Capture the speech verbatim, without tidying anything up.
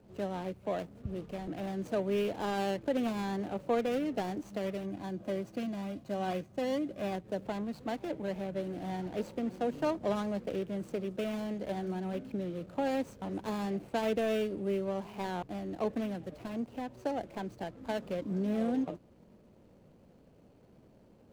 July fourth weekend. And so we are putting on a four-day event starting on Thursday night, July third at the Farmers Market. We're having an ice cream social along with the Adrian City Band and Lenawee Community Chorus. Um, on Friday, we will have an opening of the time capsule at Comstock Park at noon.